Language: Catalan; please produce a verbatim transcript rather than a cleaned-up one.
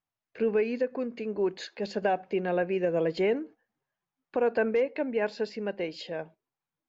Proveir de continguts que s'adaptin a la vida de la gent, però també canviar-se a si mateixa.